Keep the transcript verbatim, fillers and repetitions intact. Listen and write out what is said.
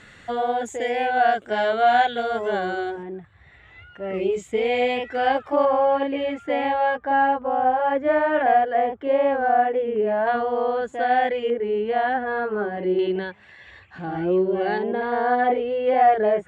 ओ सेवकवा लोगन कैसे क खोली सेवका बजड़ल केवड़िया ओ शरीरिया हमारी न हौवा नारियल